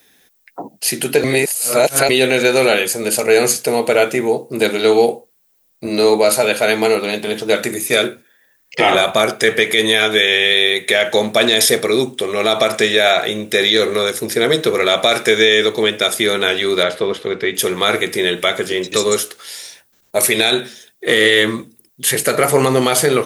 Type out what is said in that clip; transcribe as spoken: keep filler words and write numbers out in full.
Si tú te gastas millones de dólares en desarrollar un sistema operativo, desde luego no vas a dejar en manos de la inteligencia artificial la Claro, parte pequeña de que acompaña ese producto, no la parte ya interior, no de funcionamiento, pero la parte de documentación, ayudas, todo esto que te he dicho, el marketing, el packaging, sí, todo sí. esto. Al final, eh, se está transformando más en los